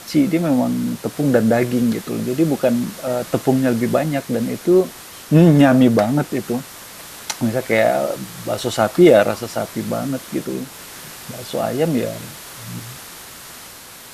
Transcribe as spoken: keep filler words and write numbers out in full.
ci, dia memang tepung dan daging gitu. Jadi bukan uh, tepungnya lebih banyak, dan itu mm, nyami banget itu. Misal kayak bakso sapi ya rasa sapi banget gitu. Bakso ayam ya